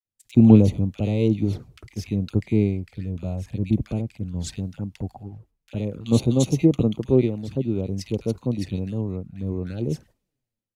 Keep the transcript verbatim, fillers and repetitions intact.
simulación para ellos, porque siento que, que les va a servir para que no sean tampoco, para- no sé, no sé si de pronto podríamos ayudar en ciertas condiciones neuro- neuronales